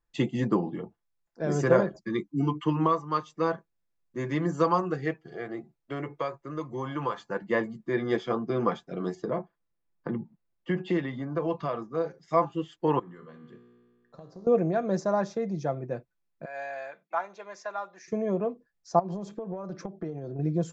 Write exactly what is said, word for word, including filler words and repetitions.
çekici de oluyor. Evet, Mesela evet. hani unutulmaz maçlar dediğimiz zaman da hep yani dönüp baktığında gollü maçlar, gelgitlerin yaşandığı maçlar mesela. Hani Türkiye Ligi'nde o tarzda Samsunspor oynuyor bence. Katılıyorum ya. Mesela şey diyeceğim bir de. Ee, bence mesela düşünüyorum. Samsunspor bu arada çok beğeniyordum. Ligin